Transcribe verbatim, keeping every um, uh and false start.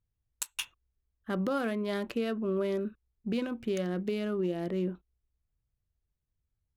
Aboro nyaka ki abongwen bino pyera abiro wiye aryo.